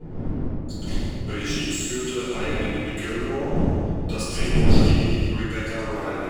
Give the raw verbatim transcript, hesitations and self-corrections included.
Regie führte Ian Gilmore, das Drehbuch schrieb Rebecca Riley.